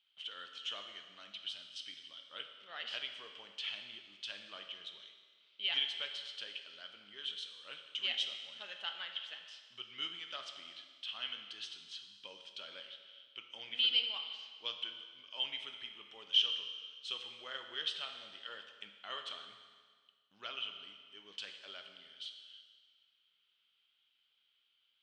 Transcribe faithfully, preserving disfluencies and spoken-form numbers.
to Earth, travelling at ninety percent the speed of light, right? Right. Heading for a point ten, ten light years away. Yeah. You'd expect it to take eleven years or so, right? To yeah, reach that point. Because it's at ninety percent. But moving at that speed, time and distance both dilate. But only Meaning for the, what? Well, only for the people aboard the shuttle. So from where we're standing on the Earth, in our time, relatively, it will take eleven years.